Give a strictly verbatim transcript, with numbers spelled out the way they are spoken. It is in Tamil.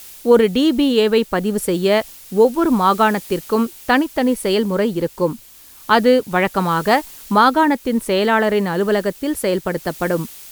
ஒரு டி பி ஏ-வை பதிவு செய்ய ஒவ்வொரு மாகாணத்திற்கும் தனித்தனி செயல்முறை இருக்கும், அது வழக்கமாக மாகாணத்தின் செயலாளரின் அலுவலகத்தில் செயல்படுத்தப்படும்.